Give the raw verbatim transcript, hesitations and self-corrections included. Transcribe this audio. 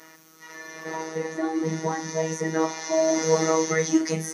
There's only one place in the whole world where you can